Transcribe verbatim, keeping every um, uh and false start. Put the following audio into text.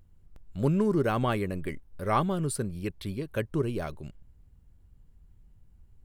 முந்நூறு இராமாயணங்கள் இராமானுசன் இயற்றிய கட்டுரை ஆகும்.